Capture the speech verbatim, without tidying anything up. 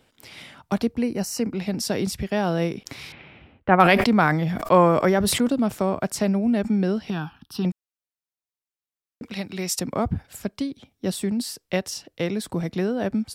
Og det blev jeg simpelthen så inspireret af. Der var rigtig mange, og, og jeg besluttede mig for at tage nogle af dem med her til en simpelthen læse dem op, fordi jeg synes, at alle skulle have glæde af dem.